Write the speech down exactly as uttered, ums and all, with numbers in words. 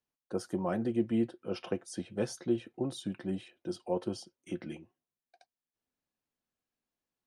Das Gemeindegebiet erstreckt sich westlich und südlich des Ortes Edling.